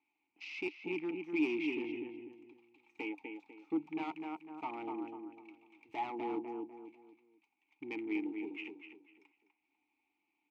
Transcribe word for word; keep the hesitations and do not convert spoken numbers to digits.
Shader creation could not find valid memory location.